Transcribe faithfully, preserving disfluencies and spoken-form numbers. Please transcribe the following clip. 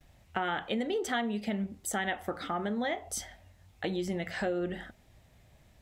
Uh, in the meantime, you can sign up for Common Lit uh, using the code